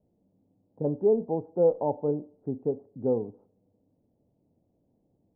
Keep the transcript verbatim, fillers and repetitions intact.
Campaign poster often featured girls.